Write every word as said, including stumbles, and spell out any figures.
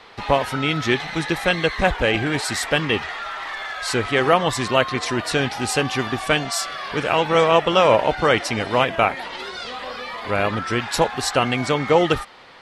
apart from the injured, was defender Pepe, who is suspended. Sergio Ramos is likely to return to the centre of defence, with Alvaro Arbeloa operating at right back. Real Madrid top the standings on goal difference.